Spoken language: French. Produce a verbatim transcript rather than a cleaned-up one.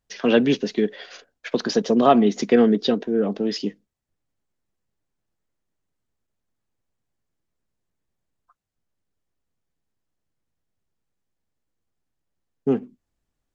Enfin, j'abuse parce que je pense que ça tiendra, mais c'est quand même un métier un peu, un peu risqué. Hmm.